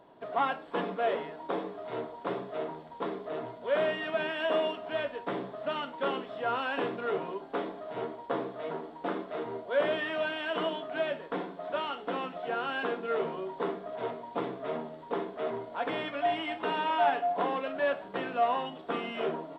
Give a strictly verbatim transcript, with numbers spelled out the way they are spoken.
Pots and pans. Where you at, old dredges? Sun comes shining through. Where you at, old dredges? Sun comes shining through. I can't believe my eyes, all the mess belongs to you.